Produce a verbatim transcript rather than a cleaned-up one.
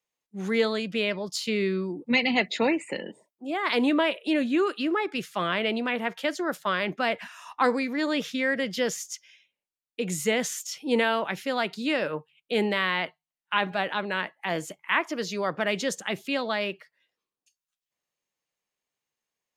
really be able to... You might not have choices. Yeah. And you might, you know, you, you might be fine and you might have kids who are fine, but are we really here to just exist? You know, I feel like you in that I, but I'm not as active as you are, but I just, I feel like